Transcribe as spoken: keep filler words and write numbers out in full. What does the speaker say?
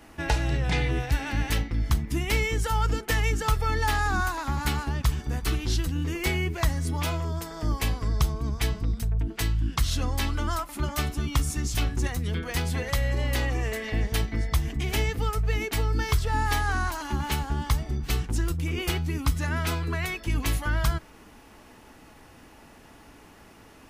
These are the days of our life that we should live as one. Show enough love to your sisters and your brethren. Evil people may try to keep you down, make you frown.